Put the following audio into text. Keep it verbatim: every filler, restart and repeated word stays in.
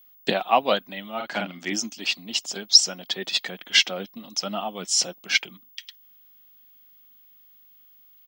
Der Arbeitnehmer kann im Wesentlichen nicht selbst seine Tätigkeit gestalten und seine Arbeitszeit bestimmen.